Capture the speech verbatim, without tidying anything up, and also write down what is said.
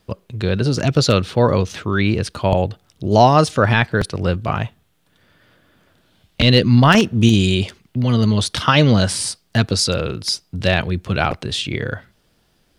good. This is episode four oh three. It's called Laws for Hackers to Live By. And it might be one of the most timeless episodes that we put out this year.